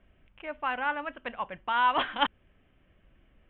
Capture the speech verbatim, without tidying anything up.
เคฟาร่าแล้วมันจะเป็นออกเป็นป้าป่ะ